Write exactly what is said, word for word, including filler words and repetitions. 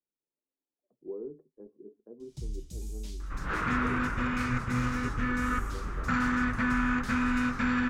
Work as if everything depends on you.